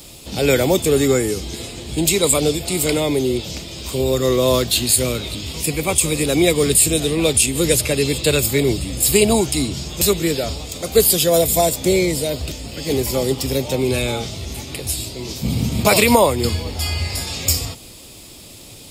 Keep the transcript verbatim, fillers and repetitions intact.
Allora, mo te lo dico io, in giro fanno tutti i fenomeni con orologi, sordi. Se vi faccio vedere la mia collezione di orologi, voi cascate per terra svenuti, svenuti, la sobrietà. Ma questo ci vado a fare spesa, ma che ne so, venti trenta mila euro, cazzo, patrimonio.